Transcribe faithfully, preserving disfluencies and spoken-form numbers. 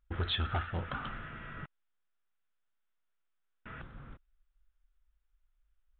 心地よさそう。